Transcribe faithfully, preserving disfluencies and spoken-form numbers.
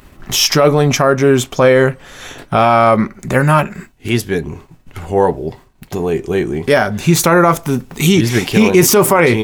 struggling Chargers player. Um, they're not. He's been horrible. The late lately. Yeah, he started off the he. He's been killing he, it's so funny.